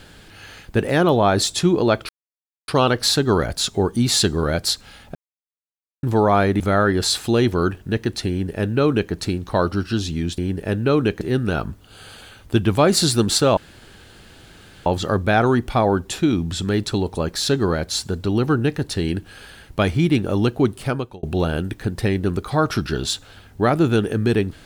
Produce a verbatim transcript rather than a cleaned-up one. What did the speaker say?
that analyzed two electronic cigarettes, or e-cigarettes, variety various flavored nicotine and no nicotine cartridges used and no nicotine in them. The devices themselves are battery-powered tubes made to look like cigarettes that deliver nicotine by heating a liquid chemical blend contained in the cartridges, rather than emitting